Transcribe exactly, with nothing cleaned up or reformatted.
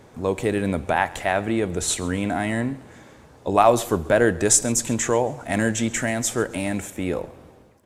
located in the back cavity of the Serene iron, allows for better distance control, energy transfer, and feel.